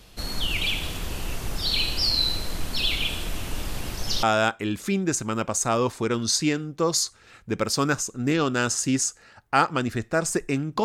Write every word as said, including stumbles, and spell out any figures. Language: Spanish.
El fin de semana pasado fueron cientos de personas neonazis a manifestarse en contra